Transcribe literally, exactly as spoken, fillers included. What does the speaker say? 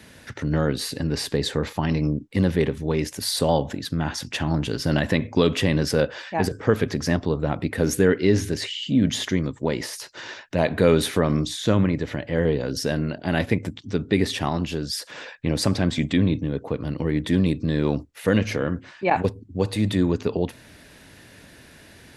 entrepreneurs in this space who are finding innovative ways to solve these massive challenges. And I think GlobeChain is a yeah. is a perfect example of that, because there is this huge stream of waste that goes from so many different areas. And, and I think that the biggest challenge is, you know, sometimes you do need new equipment or you do need new furniture. Yeah. What, what do you do with the old